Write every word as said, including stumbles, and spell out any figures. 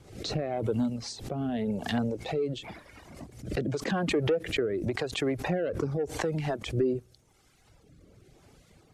tab and then the spine and the page. It was contradictory because to repair it, the whole thing had to be